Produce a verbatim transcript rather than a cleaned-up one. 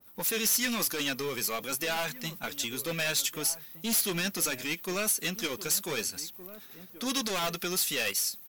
Ofereciam aos ganhadores obras de arte, artigos domésticos, instrumentos agrícolas, entre outras coisas. Tudo doado pelos fiéis.